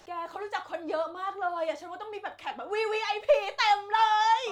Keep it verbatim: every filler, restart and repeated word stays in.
แกเขารู้จักคนเยอะมากเลยอ่ะฉันว่าต้องมีแบบแขกแบบ วี วี ไอ พี เต็มเลย